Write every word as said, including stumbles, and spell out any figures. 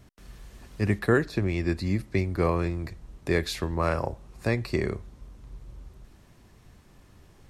It occurred to me that you've been going the extra mile. Thank you.